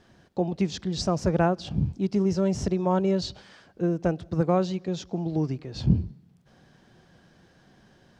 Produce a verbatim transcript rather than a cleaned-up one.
com motivos que lhes são sagrados e utilizam em cerimónias tanto pedagógicas como lúdicas.